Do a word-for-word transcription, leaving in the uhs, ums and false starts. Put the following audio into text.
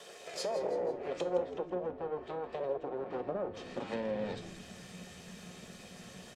Sí, todo esto todo, todo, todo para otro grupo de porque